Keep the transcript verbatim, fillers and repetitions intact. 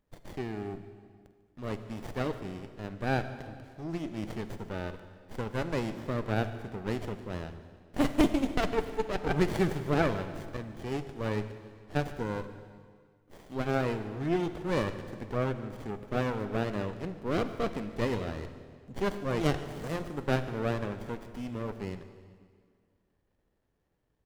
to, like, be stealthy, and that completely shits the bed. So then they fell back to the Rachel plan, which is violence, and Jake, like, has to fly real quick to the gardens to acquire a rhino in broad fucking daylight. Just, like, yeah. lands in the back of the rhino and starts demorphing.